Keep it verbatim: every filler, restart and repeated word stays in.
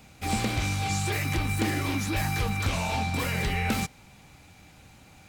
Stay confused, lack of